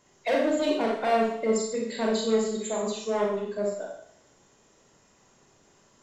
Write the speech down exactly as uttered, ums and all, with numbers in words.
Everything on earth is being continuously transformed because